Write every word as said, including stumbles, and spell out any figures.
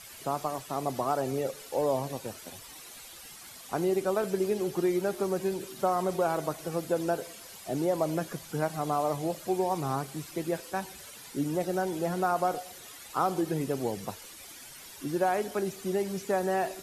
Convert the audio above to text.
Dağıstan'da bağır emi oğlağı satıyorlar. Amerikalılar bilgin Ukrayna kömötün dağını bağır baktı hocamlar emiye manna kıttılar hanalara hoğuk buluğan hakiske diyekta İnnekenen ne hanabar an duydu hide bu olba. İsrail Palestina yüz sene